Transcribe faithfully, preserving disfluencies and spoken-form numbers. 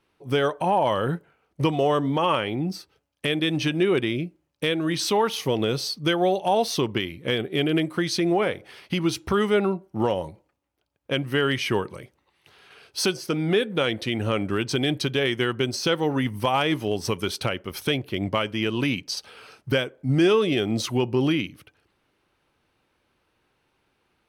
there are, the more minds and ingenuity and resourcefulness there will also be, and in an increasing way. He was proven wrong, and very shortly. Since the mid nineteen hundreds and in today, there have been several revivals of this type of thinking by the elites that millions will believe.